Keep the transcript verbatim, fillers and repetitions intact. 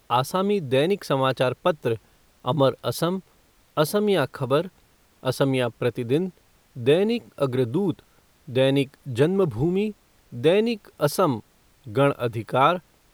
आसामी दैनिक समाचार पत्र अमर असम, असमिया खबर, असमिया प्रतिदिन, दैनिक अग्रदूत, दैनिक जन्मभूमि, दैनिक असम, गण अधिकार